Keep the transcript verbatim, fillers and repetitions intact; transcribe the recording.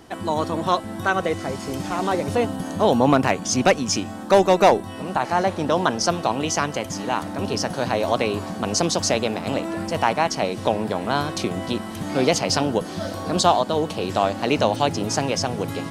羅同學帶我哋提前探下營先。好，冇問題，事不宜遲 ，Go Go Go！ 咁大家咧見到文心講呢三隻字啦，咁其實佢係我哋文心宿舍嘅名嚟嘅，即係大家一齊共融啦、團結去一齊生活。咁所以我都好期待喺呢度開展新嘅生活嘅。